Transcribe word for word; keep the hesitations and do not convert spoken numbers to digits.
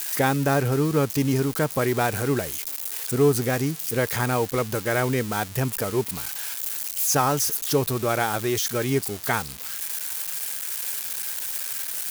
कामदारहरू र तिनीहरूका परिवारहरूलाई रोजगारी र खाना उपलब्ध गराउने माध्यमका रूपमा चार्ल्स चौथोद्वारा आदेश गरिएको काम।